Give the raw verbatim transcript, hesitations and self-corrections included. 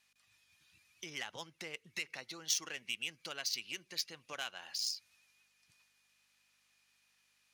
Labonte decayó en su rendimiento las siguientes temporadas.